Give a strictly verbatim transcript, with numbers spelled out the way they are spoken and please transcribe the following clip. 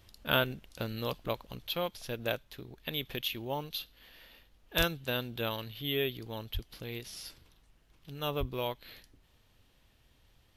and a node block on top. Set that to any pitch you want. And then down here you want to place another block